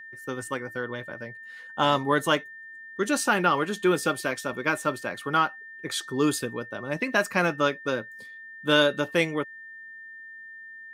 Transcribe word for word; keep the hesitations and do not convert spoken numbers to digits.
So this is like the third wave, I think, um, where it's like, we're just signed on. We're just doing Substack stuff. We got Substacks. We're not exclusive with them. And I think that's kind of like the, the, the thing where